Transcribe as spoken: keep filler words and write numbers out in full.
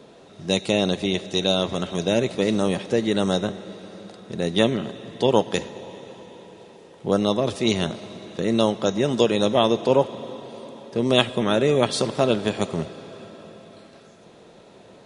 إذا كان فيه اختلاف ونحو ذلك فإنه يحتاج إلى ماذا؟ إلى جمع طرقه والنظر فيها، فإنه قد ينظر إلى بعض الطرق ثم يحكم عليه ويحصل خلل في حكمه.